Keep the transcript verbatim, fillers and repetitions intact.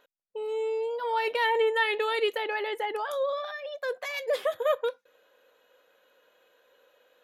อืม โอ๊ย แก ดีใจด้วย ดีใจด้วย ดีใจด้วย โอ๊ย ตื่นเต้น